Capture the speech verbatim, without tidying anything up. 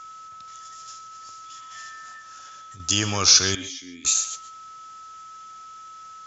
дима шесть